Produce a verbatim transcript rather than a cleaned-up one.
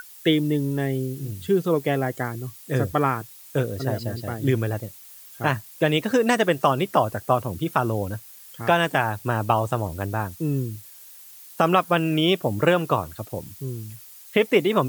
ธีมนึงในชื่อสโลแกนรายการเนาะสัตว์ประหลาดเออใช่ๆๆลืมไปแล้วเนี่ยอ่ะอันนี้ก็คือน่าจะเป็นตอนที่ต่อจากตอนของพี่ฟาโรนะก็น่าจะมาเบาสมองกันบ้างอืมสำหรับวันนี้ผมเริ่มก่อนครับผมคลิปติดที่ผม